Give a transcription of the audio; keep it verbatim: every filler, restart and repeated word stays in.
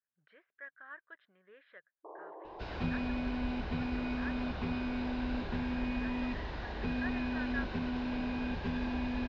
जिस प्रकार कुछ निवेशक काफी ज्यादा समय तक